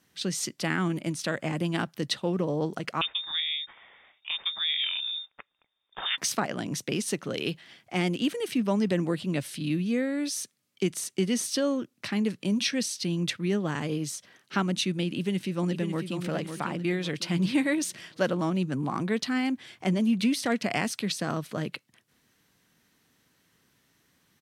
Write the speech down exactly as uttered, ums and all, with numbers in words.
actually sit down and start adding up the total, like tax filings, basically. And even if you've only been working a few years, it's it is still kind of interesting to realize how much you've made, even if you've only even been working only for like working five years or ten years, let alone even longer time. And then you do start to ask yourself, like,